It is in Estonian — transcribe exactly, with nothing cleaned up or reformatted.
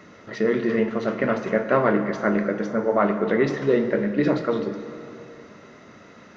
See üldise info saab kenasti kätte avalikest allikatest nagu avalikud registrid ja internet. Lisaks kasutatud